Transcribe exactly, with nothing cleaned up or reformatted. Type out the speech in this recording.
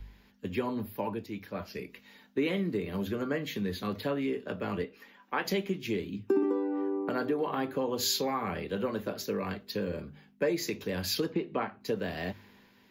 a John Fogerty classic. The ending, I was going to mention this, I'll tell you about it. I take a G and I do what I call a slide. I don't know if that's the right term. Basically, I slip it back to there.